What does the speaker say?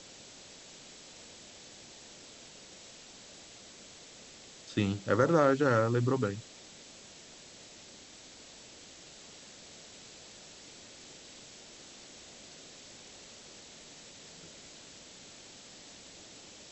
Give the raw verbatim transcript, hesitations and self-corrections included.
Sim, é verdade, é, lembrou bem.